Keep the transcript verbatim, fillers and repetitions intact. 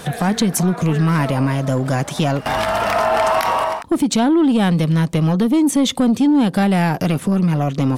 Faceți lucruri mari, a mai adăugat el. Oficialul i-a îndemnat pe moldoveni să-și continue calea reformelor democratice.